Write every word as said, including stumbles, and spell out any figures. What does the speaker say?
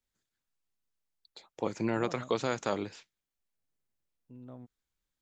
Puedes tener No, otras no, cosas estables. no.